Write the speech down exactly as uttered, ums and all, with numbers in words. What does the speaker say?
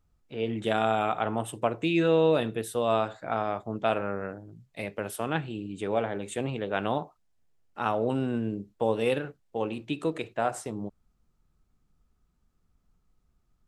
Él ya armó su partido, empezó a, a juntar eh, personas y llegó a las elecciones y le ganó a un poder político que está hace